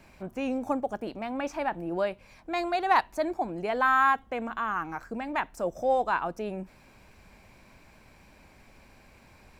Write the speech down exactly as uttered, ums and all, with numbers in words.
จริงคนปกติแม่งไม่ใช่แบบนี้เว้ยแม่งไม่ได้แบบเส้นผมเลียราดเต็มอ่างอ่ะคือแม่งแบบโสโครกอ่ะเอาจริง